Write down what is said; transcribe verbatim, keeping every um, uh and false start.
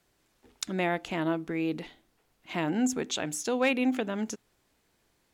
Americana breed hens, which I'm still waiting for them to